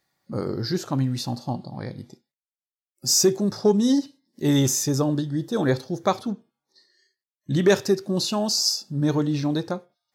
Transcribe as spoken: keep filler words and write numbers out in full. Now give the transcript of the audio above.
euh, jusqu'en mille huit cent trente en réalité. Ces compromis et ces ambiguïtés, on les retrouve partout. Liberté de conscience, mais religion d'État.